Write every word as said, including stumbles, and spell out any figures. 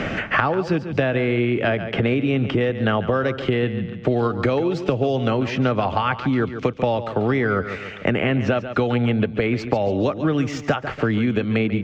How is it that a, a Canadian kid, an Alberta kid, forgoes the whole notion of a hockey or football career and ends up going into baseball? What really stuck for you that made you